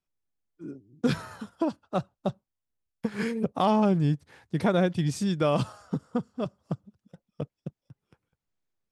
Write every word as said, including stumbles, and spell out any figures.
啊，你你看的还挺细的。